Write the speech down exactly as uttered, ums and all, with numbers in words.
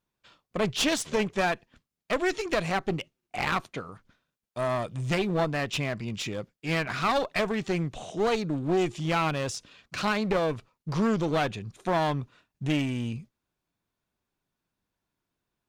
But I just think that everything that happened after uh, they won that championship and how everything played with Giannis kind of grew the legend from the